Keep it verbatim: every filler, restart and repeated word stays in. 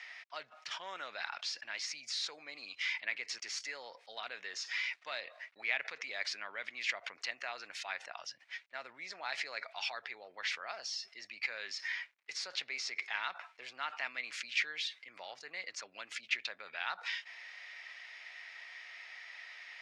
a ton of apps, and I see so many, and I get to distill a lot of this. But we had to put the X, and our revenues dropped from ten thousand to five thousand. Now, the reason why I feel like a hard paywall works for us is because it's such a basic app. There's not that many features involved in it. It's a one feature type of app.